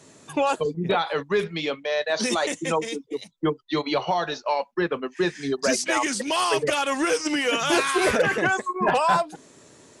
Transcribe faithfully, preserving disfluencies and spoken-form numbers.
What? So you got arrhythmia, man. That's like, you know, your, your, your, your heart is off rhythm. Arrhythmia right this now. This nigga's mom got arrhythmia.